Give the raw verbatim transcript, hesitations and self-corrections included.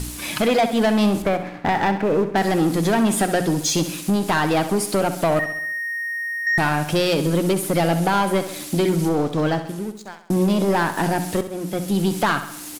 Relativamente eh, anche il Parlamento, Giovanni Sabatucci, in Italia questo rapporto che dovrebbe essere alla base del voto, la fiducia nella rappresentatività